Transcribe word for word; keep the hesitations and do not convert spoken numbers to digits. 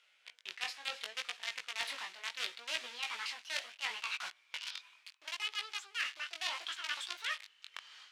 Ikastaro teoriko praktiko batzuk antolatu ditugu bi mila hemezortzi urte honetarako. Guretan planito zein da, ba, ideo ikastaro bat eskaintzea?